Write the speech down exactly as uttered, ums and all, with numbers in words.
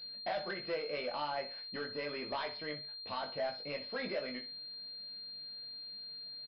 Everyday A I, your daily live stream, podcast, and free daily news.